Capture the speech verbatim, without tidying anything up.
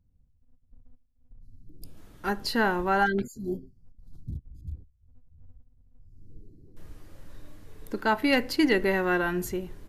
अच्छा, वाराणसी। तो काफी अच्छी जगह है वाराणसी।